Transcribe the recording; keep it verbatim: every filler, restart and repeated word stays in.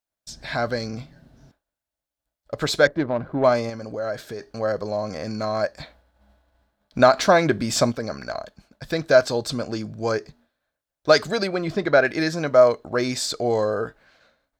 having a perspective on who I am and where I fit and where I belong, and not not trying to be something I'm not. I think that's ultimately what, like, really, when you think about it, it isn't about race or